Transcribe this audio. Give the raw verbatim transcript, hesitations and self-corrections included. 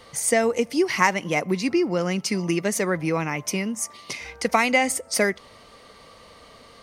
So if you haven't yet, would you be willing to leave us a review on iTunes? To find us, search